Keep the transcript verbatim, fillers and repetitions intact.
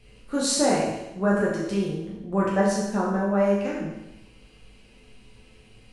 could say whether the Dean would let it come my way again.